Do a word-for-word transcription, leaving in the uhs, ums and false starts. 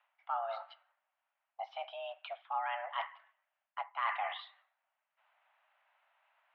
exposed the city to foreign at- attackers.